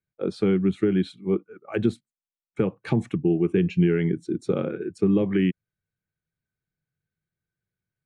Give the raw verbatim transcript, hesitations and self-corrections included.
Uh, so it was really, I just felt comfortable with engineering. It's it's a it's a lovely